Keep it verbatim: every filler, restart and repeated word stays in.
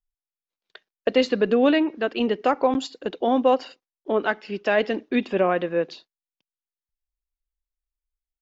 It is de bedoeling dat yn de takomst it oanbod oan aktiviteiten útwreide wurdt.